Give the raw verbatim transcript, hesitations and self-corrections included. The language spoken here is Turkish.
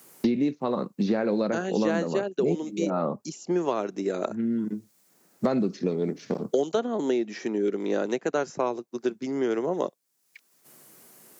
Jeli falan jel olarak ha, olan jel, da var. Jel de onun bir ya? ismi vardı ya. Hmm. Ben de hatırlamıyorum şu an. Ondan almayı düşünüyorum ya. Ne kadar sağlıklıdır bilmiyorum ama.